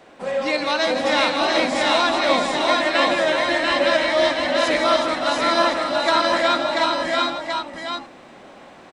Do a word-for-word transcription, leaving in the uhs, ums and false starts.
Y el Valencia, ese año, en el año del centenario, se va a proclamar campeón, campeón, campeón.